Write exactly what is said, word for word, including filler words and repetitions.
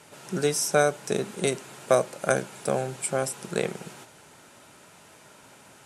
Lisa did it, but I don't trust Lim.